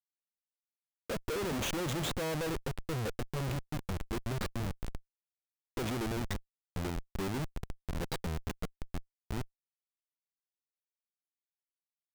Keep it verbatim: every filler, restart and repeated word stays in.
Все зůstávali